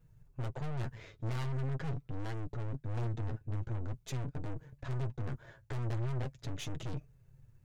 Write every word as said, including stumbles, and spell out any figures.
ꯃꯈꯣꯏꯅ ꯌꯥꯔꯤꯕꯃꯈꯩ ꯂꯟ ꯊꯨꯝ ꯂꯧꯗꯨꯅ ꯅꯤꯡꯊꯧꯒꯤ ꯆꯤꯡ ꯑꯗꯨ ꯊꯥꯗꯣꯛꯇꯨꯅ ꯀꯟꯗꯍꯥꯔꯗ ꯆꯪꯁꯤꯟꯈꯤ꯫